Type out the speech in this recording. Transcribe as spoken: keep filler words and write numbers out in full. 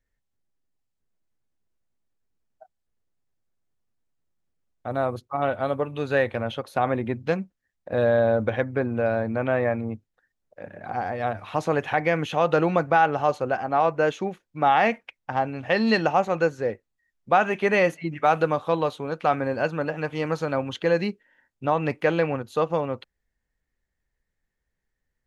انا بصراحه انا برضو زيك، انا شخص عملي جدا. أه بحب ال- ان انا يعني آه، يعني حصلت حاجه مش هقعد الومك بقى على اللي حصل، لا انا هقعد اشوف معاك هنحل اللي حصل ده ازاي. بعد كده يا سيدي، بعد ما نخلص ونطلع من الازمه اللي احنا فيها مثلا او المشكله دي، نقعد نتكلم ونتصافى